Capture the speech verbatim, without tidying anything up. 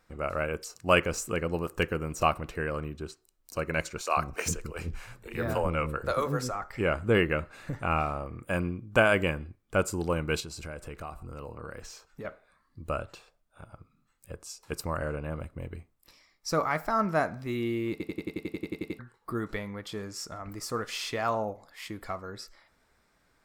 about, right? It's like a like a little bit thicker than sock material, and you just it's like an extra sock basically that you're yeah. pulling over. The over sock. Yeah, there you go. Um, and that again, that's a little ambitious to try to take off in the middle of a race. Yep. But um, it's it's more aerodynamic maybe. So I found that the grouping, which is um, these sort of shell shoe covers,